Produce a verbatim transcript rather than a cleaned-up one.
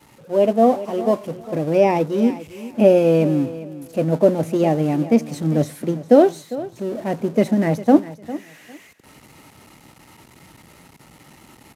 recuerdo algo que probé allí eh, que no conocía de antes, que son los fritos. ¿A ti te suena esto?